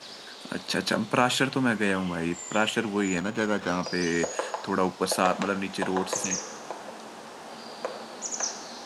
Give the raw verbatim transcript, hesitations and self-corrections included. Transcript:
अच्छा, अच्छा। पराशर तो मैं गया हूँ भाई। पराशर वही है ना जगह जहाँ पे थोड़ा ऊपर सा मतलब नीचे रोड से